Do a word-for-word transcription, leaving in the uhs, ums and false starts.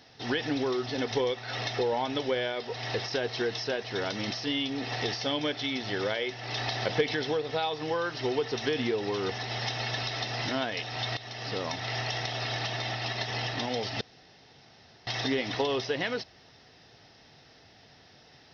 written words in a book or on the web, et cetera, et cetera. I mean, seeing is so much easier, right? A picture's worth a thousand words. Well, what's a video worth? Right. So, almost. We're getting close. The hemisphere.